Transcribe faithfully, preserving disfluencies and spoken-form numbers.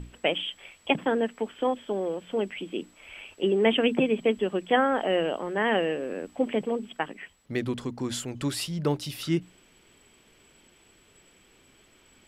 pêche. quatre-vingt-neuf pour cent sont, sont épuisés. Et une majorité d'espèces de requins euh, en a euh, complètement disparu. Mais d'autres causes sont aussi identifiées.